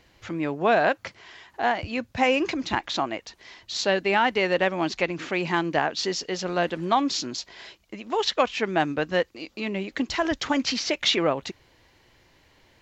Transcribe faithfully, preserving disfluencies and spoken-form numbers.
from your work, uh, you pay income tax on it. So the idea that everyone's getting free handouts is, is a load of nonsense. You've also got to remember that, you know, you can tell a twenty-six-year-old to